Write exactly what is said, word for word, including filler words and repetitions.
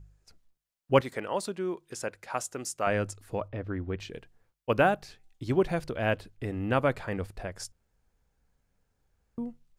What you can also do is set custom styles for every widget. For that, you would have to add another kind of text.